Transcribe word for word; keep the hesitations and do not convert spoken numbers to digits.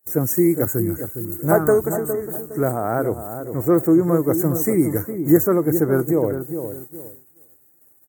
Educación cívica, señor. Falta educación cívica. Claro. Nosotros tuvimos educación cívica y eso es lo que se perdió ahora.